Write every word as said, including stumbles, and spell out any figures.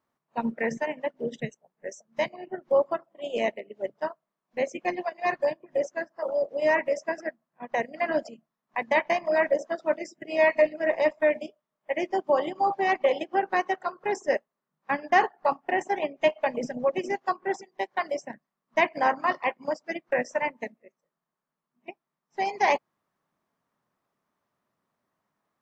compressor in the two-stage compressor. Then we will go for free air delivery. So basically when we are going to discuss the, we are discussing uh, terminology. At that time we are discussing what is free air delivery, F A D. That is the volume of air delivered by the compressor under compressor intake condition. What is the compressor intake condition? That normal atmospheric pressure and temperature. Okay. So in the